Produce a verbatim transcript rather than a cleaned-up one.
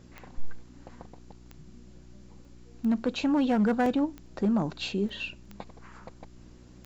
Но почему я говорю, ты молчишь?